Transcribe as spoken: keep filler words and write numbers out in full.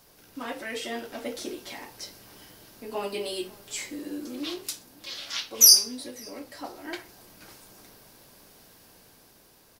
my version of a kitty cat. You're going to need two balloons of your color.